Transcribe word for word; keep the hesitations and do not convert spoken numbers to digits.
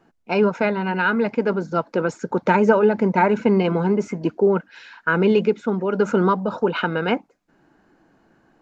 ايوه فعلا انا عامله كده بالظبط، بس كنت عايزه اقول لك، انت عارف ان مهندس الديكور عامل لي جبسون بورد في المطبخ والحمامات؟